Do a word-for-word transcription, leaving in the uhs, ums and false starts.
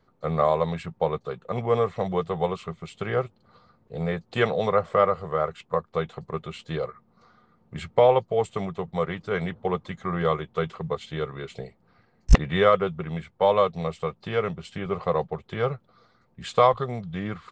in Harlem munisipaliteit. Inwoners van Botawil is gefrustreerd en het teen onregverdige werkspraktyk geprotesteer. Munisipale poste moet op meriete en nie politieke lojaliteit gebaseer wees nie. Die D A het dit by die munisipale administrateur en bestuurder gerapporteer. Die staking duur